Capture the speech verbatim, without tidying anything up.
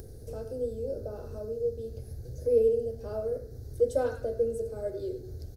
talking to you about how we will be creating the power, the track that brings the power to you.